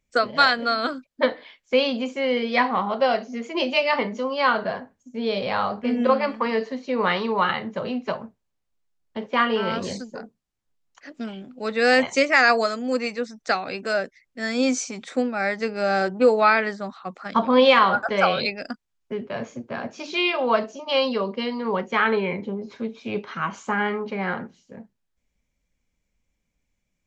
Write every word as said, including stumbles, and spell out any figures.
怎么办呢？所以就是要好好的，就是身体健康很重要的，其实也要跟多跟朋嗯，友出去玩一玩，走一走，和家里啊，人也是。是的。嗯，我觉得接下来我的目的就是找一个能一起出门儿这个遛弯儿的这种好朋好友，朋友，我要找一对，个。是的，是的。其实我今年有跟我家里人就是出去爬山这样子。